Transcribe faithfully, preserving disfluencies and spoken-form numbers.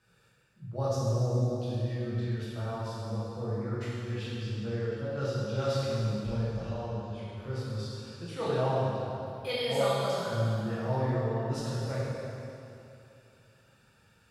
what's normal to you and to your spouse and what, what are your traditions and theirs. That doesn't just come into play at the holidays or Christmas. It's really all the time. It is all, all the time. Yeah, all year long. This is a great thing.